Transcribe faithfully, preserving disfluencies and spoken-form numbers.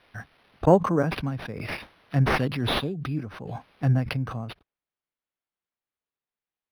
Paul caressed my face and said, "You're so beautiful, and that can cause